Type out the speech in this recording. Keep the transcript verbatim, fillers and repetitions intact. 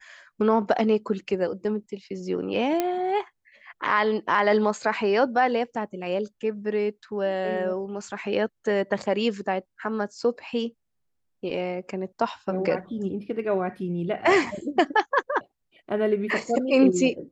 ونقعد بقى ناكل كده قدام التلفزيون. ياه، على على المسرحيات بقى اللي هي بتاعت العيال كبرت و- ايوه. ومسرحيات تخاريف بتاعت محمد صبحي. ياه، كانت تحفة بجد. جوعتيني انت كده، جوعتيني. لا، انا اللي بيفكرني انتي.